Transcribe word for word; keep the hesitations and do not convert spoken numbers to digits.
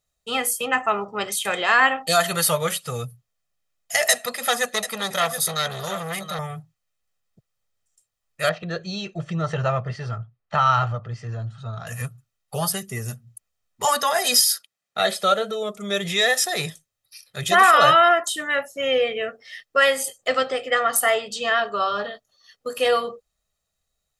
assim, na forma como eles te olharam? Eu acho que o pessoal gostou. É, é porque fazia tempo que não entrava funcionário novo, né? Então. Eu acho que. E o financeiro tava precisando. Tava precisando de funcionário, viu? Com certeza. Bom, então é isso. A história do primeiro dia é essa aí. É o dia do filé. Tá ótimo, meu filho. Pois eu vou ter que dar uma saidinha agora, porque eu